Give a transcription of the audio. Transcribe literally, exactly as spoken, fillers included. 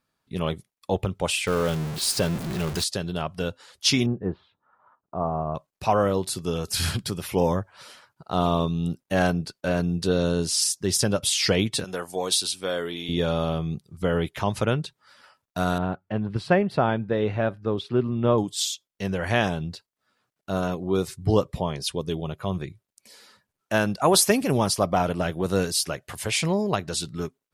you know, like open posture and stand, you know, the standing up. The chin is uh, parallel to the to, to the floor, um, and and uh, they stand up straight, and their voice is very um, very confident. Uh, and at the same time, they have those little notes in their hand uh, with bullet points, what they want to convey. And I was thinking once about it, like whether it's like professional, like does it look